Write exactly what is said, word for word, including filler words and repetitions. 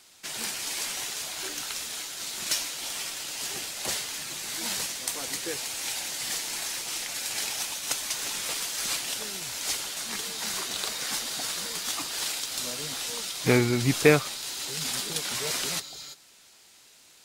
Le vipère.